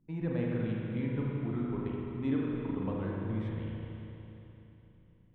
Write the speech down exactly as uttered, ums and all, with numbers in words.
തീരമേഖലയിൽ വീണ്ടും ഉരുൾപൊട്ടി, നിരവധി കുടുംബങ്ങൾ ഭീഷണി.